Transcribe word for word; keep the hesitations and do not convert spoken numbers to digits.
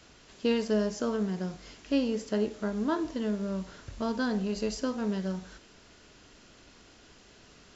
Here's a silver medal. Hey, you studied for a month in a row. Well done, here's your silver medal.